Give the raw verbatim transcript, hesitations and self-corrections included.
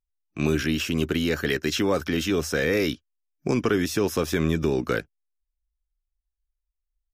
«Мы же еще не приехали, ты чего отключился, эй?» Он провисел совсем недолго.